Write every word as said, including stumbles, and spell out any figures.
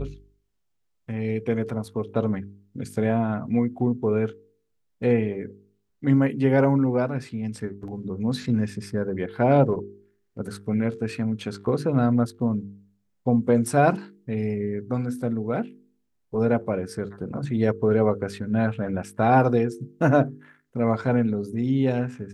eh, teletransportarme. Estaría muy cool poder eh, me ima- llegar a un lugar así en segundos, ¿no? Sin necesidad de viajar o, o de exponerte así a muchas cosas, nada más con, con pensar eh, dónde está el lugar, poder aparecerte, ¿no? Si ya podría vacacionar en las tardes, trabajar en los días,